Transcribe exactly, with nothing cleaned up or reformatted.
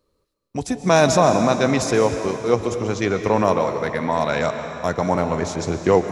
Mutta sitten mä en saanut, mä en tiedä missä johtuu, johtuisiko se siitä, että Ronaldo alkoi tekemään maaleja ja aika monella vissiin se joukko